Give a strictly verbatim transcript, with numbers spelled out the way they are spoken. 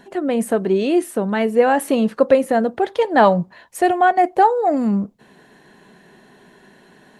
Também sobre isso, mas eu, assim, fico pensando: "Por que não?". O ser humano é tão